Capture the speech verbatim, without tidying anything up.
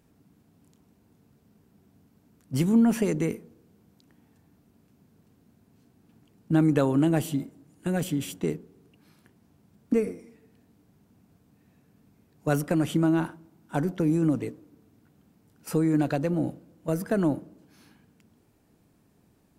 自分のせいで涙を流し流ししてでわずかの暇があるというので、そういう中でもわずかの